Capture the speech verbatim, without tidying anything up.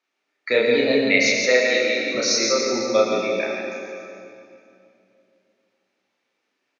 que havien admès prèviament la seva culpabilitat.